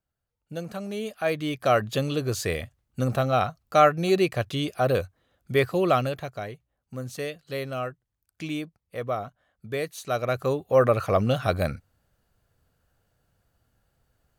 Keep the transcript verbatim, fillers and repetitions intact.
नोंथांनि आई.डी. कार्डजों लोगोसे नोंथाङा कार्डनि रैखाथि आरो बेखौ लानो थाखाय मोनसे लैनार्ड, क्लिप एबा बेडज लाग्राखौ अर्डार खालामनो हागोन।